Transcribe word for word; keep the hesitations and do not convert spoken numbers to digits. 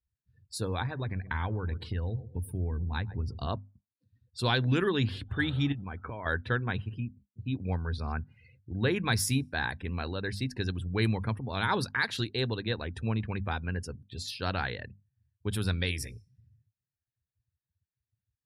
So I had like an hour to kill before Mike was up. So I literally preheated my car, turned my heat heat warmers on, laid my seat back in my leather seats because it was way more comfortable. And I was actually able to get like twenty, twenty-five minutes of just shut-eye in, which was amazing.